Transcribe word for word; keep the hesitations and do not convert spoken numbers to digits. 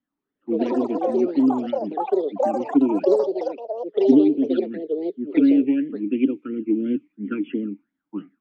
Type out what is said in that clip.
우크라이나 무대기록관의 경우에 군사 지원